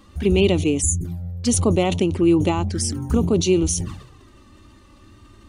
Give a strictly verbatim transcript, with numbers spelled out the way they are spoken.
Primeira vez. Descoberta incluiu gatos, crocodilos,